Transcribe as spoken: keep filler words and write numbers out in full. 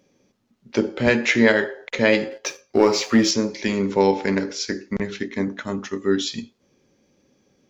The Patriarchate was recently involved in a significant controversy.